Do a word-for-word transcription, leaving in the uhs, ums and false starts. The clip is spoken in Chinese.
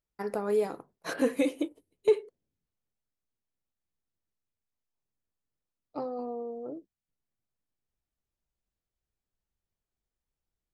男导演了。嗯，